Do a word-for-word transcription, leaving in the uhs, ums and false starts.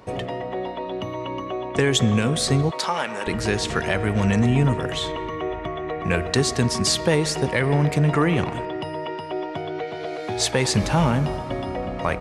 There's no single time that exists for everyone in the universe. No distance in space that everyone can agree on. Space and time, like